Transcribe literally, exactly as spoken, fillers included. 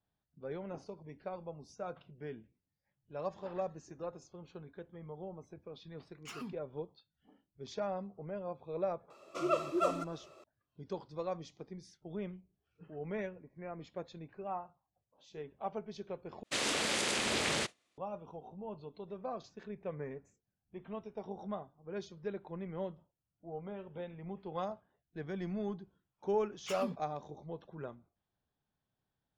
והיום נעסוק בעיקר במושג קיבל. לרב חרל"פ בסדרת הספרים שלו נקראת מי מרום, הספר השני עוסק בפרקי אבות, ושם אומר הרב חרל"פ, ממש מתוך דבריו משפטים ספורים, הוא אומר לפני המשפט שנקרא, שאף על פי שכלפי חוכמה וחוכמות זה אותו דבר, שצריך להתאמץ לקנות את החוכמה, אבל יש הבדל עקרוני מאוד, הוא אומר, בין לימוד תורה לבין לימוד כל שאר החוכמות כולם.